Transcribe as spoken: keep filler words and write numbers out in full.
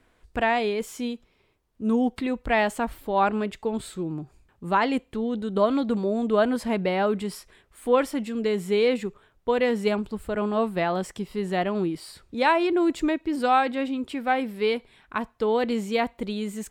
para esse núcleo, para essa forma de consumo. Vale Tudo, Dono do Mundo, Anos Rebeldes, Força de um Desejo, por exemplo, foram novelas que fizeram isso. E aí, no último episódio, a gente vai ver atores e atrizes